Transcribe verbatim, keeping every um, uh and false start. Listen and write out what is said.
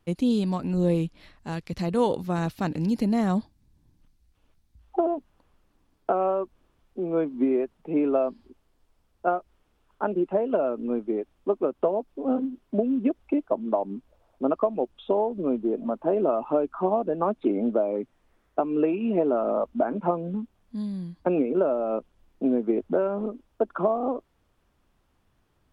Thế thì mọi người à, cái thái độ và phản ứng như thế nào? À, người Việt thì là à, anh thì thấy là người Việt rất là tốt, muốn giúp cái cộng đồng, mà nó có một số người Việt mà thấy là hơi khó để nói chuyện về tâm lý hay là bản thân. Ừ. Anh nghĩ là người Việt đó ít khó